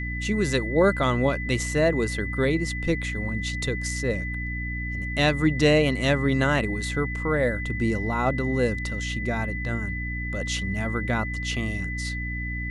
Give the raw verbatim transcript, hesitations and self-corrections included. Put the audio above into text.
She was at work on what they said was her greatest picture when she took sick. And every day and every night it was her prayer to be allowed to live till she got it done. But she never got the chance.